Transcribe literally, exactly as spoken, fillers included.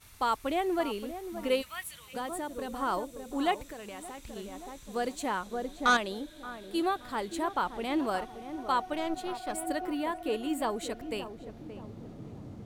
पापण्यांवरील Graves रोगाचा प्रभाव उलट करण्यासाठी वरच्या आणि किंवा खालच्या पापण्यांवर पापण्यांची शस्त्रक्रिया केली जाऊ शकते.